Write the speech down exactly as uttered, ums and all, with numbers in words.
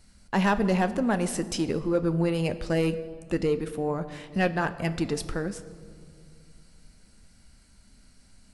I happened to have the money, said Tito, who had been winning at play the day before and had not emptied his purse.